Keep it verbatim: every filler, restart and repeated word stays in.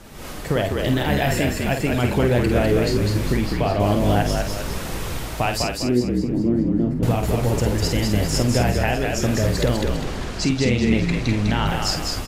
Correct. Correct. And I, I think I think my quarterback evaluation was pretty spot on in the last five, six years. I'm learning enough about football to understand that some guys have it, some guys don't. C J and Nick do not.